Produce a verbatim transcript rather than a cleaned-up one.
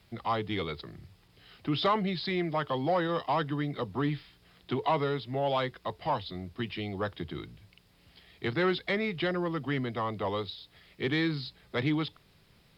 idealism. To some he seemed like a lawyer arguing a brief, to others more like a parson preaching rectitude. If there is any general agreement on Dulles, it is that he was